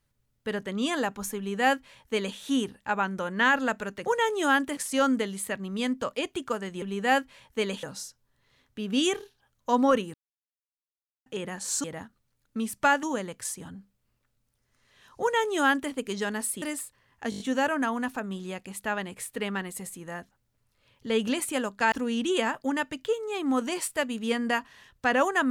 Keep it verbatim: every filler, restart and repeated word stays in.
pero tenían la posibilidad de elegir abandonar la protección. Un año antes del discernimiento ético de Dios, de elegir vivir o morir. Era su era, mis padres, su elección. Un año antes de que yo naciera, ayudaron a una familia que estaba en extrema necesidad. La iglesia local construiría una pequeña y modesta vivienda para una